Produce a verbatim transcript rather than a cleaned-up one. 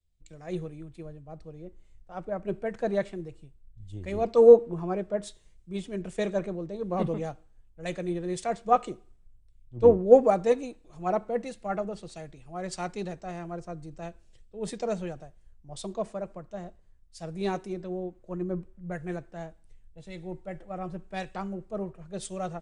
की लड़ाई हो रही है, ऊंची आवाज में बात हो रही है, तो आप अपने पेट का रिएक्शन देखिए। कई बार तो वो हमारे पेट्स बीच में इंटरफेयर करके बोलते हैं कि बहुत हो गया, लड़ाई करनी चाहिए, स्टार्ट्स बाकिंग। तो वो बात है कि हमारा पेट is part of the society, हमारे साथ ही रहता है, हमारे साथ जीता है, तो उसी तरह से हो जाता है। मौसम का फ़र्क पड़ता है, सर्दियाँ आती हैं तो वो कोने में बैठने लगता है, जैसे एक वो पेट आराम से पैर टांग ऊपर उठा के सो रहा था,